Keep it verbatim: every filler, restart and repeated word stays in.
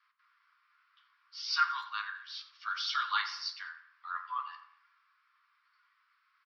Several letters for Sir Leicester are upon it.